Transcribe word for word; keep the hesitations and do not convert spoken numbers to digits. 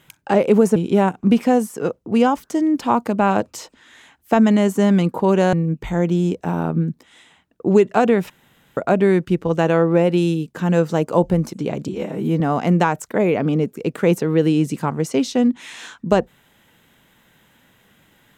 Uh, it was, a, yeah, because we often talk about feminism and quota and parity um, with other other people that are already kind of like open to the idea, you know, and that's great. I mean, it it creates a really easy conversation, but